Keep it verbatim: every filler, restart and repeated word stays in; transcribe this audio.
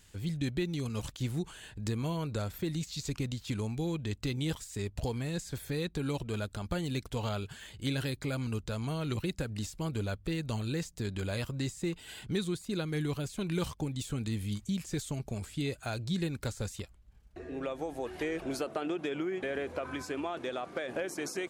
ville de Beni au Nord Kivu demande à Félix Tshisekedi Tshilombo de tenir ses promesses faites lors de la campagne électorale. Il réclame notamment le rétablissement de la paix dans l'est de la R D C, mais aussi l'amélioration de leurs conditions de vie. Ils se sont confiés à Guylaine Kassassia. Nous l'avons voté, nous attendons de lui le rétablissement de la paix. Et c'est ce